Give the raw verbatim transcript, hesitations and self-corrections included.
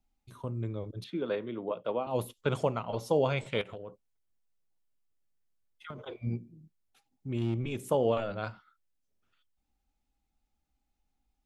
อีกคนหนึ่งอ่ะมันชื่ออะไรไม่รู้อะแต่ว่าเอาเป็นคนอะเอาโซ่ให้เคโทสที่มันเป็นมีมีดโซ่อะนะ